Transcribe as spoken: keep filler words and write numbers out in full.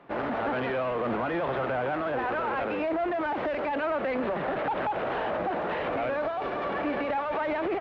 ¿Has venido con tu marido, José Ortega Cano? Y claro, aquí es donde más cercano lo tengo. Y luego, si tiramos para allá,